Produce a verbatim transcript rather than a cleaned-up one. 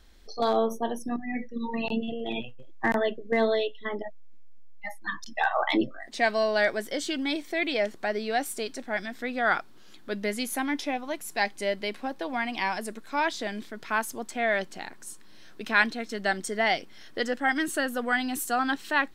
close, let us know where you're going, and they are like really kind of us not to go anywhere. Travel alert was issued May thirtieth by the U S State Department for Europe. With busy summer travel expected, they put the warning out as a precaution for possible terror attacks. We contacted them today. The department says the warning is still in effect